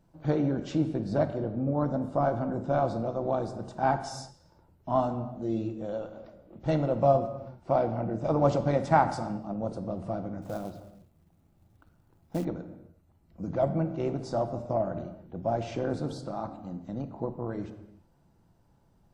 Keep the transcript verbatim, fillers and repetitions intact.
pay your chief executive more than five hundred thousand dollars, otherwise the tax on the uh, payment above five hundred thousand dollars, otherwise you'll pay a tax on, on what's above five hundred thousand dollars. Think of it. The government gave itself authority to buy shares of stock in any corporation